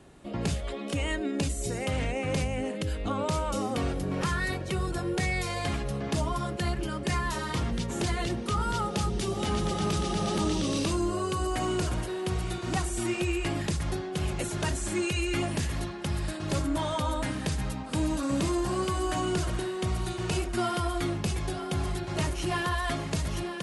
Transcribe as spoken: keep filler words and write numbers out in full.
que mi ser, oh, ayúdame a poder lograr ser como tú. Y así esparcir tu amor uh, y contagiar